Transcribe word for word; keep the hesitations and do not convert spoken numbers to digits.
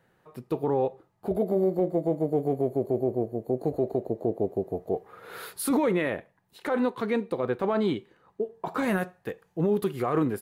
ってところ、ここここここここここここここここここここここここここすごいね、光の加減とかでたまに、お、赤いなって思う時があるんです。